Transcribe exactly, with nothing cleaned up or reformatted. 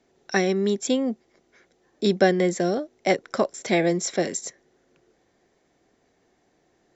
I am meeting Ebenezer at Cox Terrace first